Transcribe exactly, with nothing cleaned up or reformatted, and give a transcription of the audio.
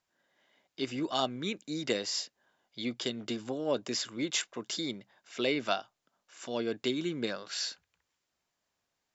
If you are meat eaters, you can devour this rich protein flavor for your daily meals.